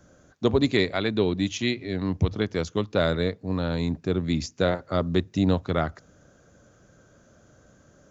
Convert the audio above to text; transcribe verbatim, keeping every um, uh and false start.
Dopodiché alle dodici ehm, potrete ascoltare una intervista a Bettino Crac.